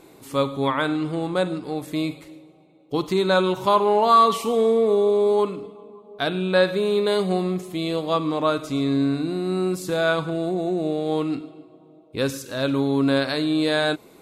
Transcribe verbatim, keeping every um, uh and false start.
يؤفك عنه من أفك قتل الخراصون الذين هم في غمرة ساهون يسألون أيان